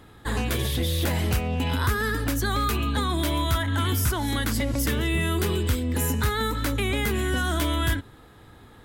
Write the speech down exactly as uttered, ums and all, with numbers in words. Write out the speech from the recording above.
你是谁 I don't know why I'm so much into you